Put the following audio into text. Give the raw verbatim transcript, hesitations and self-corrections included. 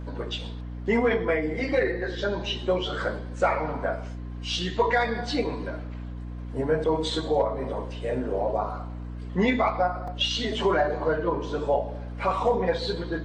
不清，因为每一个人的身体都是很脏的，洗不干净的。你们都吃过那种田螺吧？你把它吸出来这块肉之后，它后面是不是